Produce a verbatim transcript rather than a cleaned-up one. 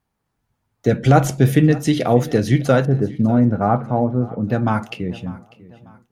Der Platz befindet sich auf der Südseite des Neuen Rathauses und der Marktkirche.